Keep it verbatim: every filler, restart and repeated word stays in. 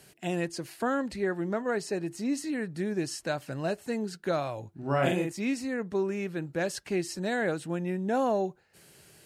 And it's affirmed here. Remember I said it's easier to do this stuff and let things go. Right. And it's easier to believe in best case scenarios when you know